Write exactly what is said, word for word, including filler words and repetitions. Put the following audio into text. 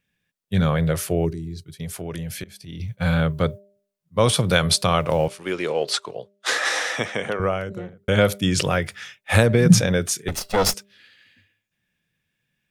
you know, in their forties, between forty and fifty. Uh, but most of them start off really old school, right? Yeah. They have these like habits, and it's it's just